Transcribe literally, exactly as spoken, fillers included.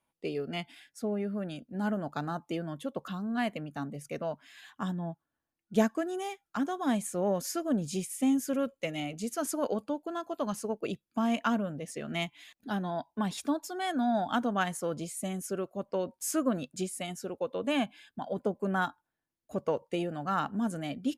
っていうね、そういう風になるのかなっていうのをちょっと考えてみたんですけど、あの、逆にね、アドバイスをすぐに実践するってね、実はすごいお得なことがすごくいっぱいあるんですよね。あの、まあ、一つ目のアドバイスを実践すること、すぐに実践することで、まあ、お得なことっていうのが、まずね、理